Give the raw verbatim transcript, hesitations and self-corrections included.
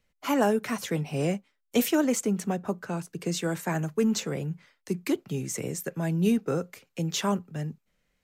Hello, Catherine here. If you're listening to my podcast because you're a fan of wintering, the good news is that my new book, Enchantment,